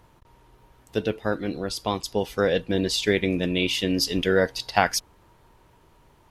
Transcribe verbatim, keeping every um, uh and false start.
The department responsible for administrating the nation's indirect tax